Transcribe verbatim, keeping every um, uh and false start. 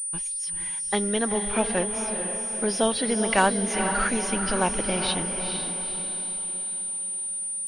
costs and minimal profits resulted in the garden's increasing dilapidation.